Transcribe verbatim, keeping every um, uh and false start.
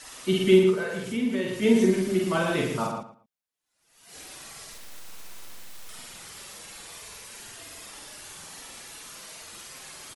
Ich bin, ich bin, wer ich bin, Sie müssen mich mal erlebt haben.